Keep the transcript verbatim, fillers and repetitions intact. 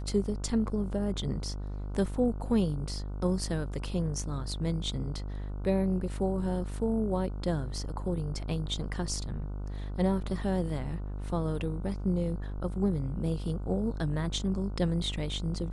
to the Temple of Virgins, the four queens, also of the kings last mentioned, bearing before her four white doves according to ancient custom, and after her there followed a retinue of women making all imaginable demonstrations of